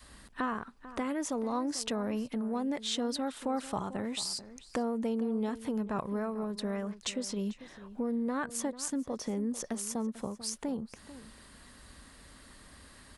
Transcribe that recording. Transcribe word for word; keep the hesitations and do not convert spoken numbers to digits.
Ah, that is a long story, and one that shows our forefathers, though they knew nothing about railroads or electricity, were not such simpletons as some folks think.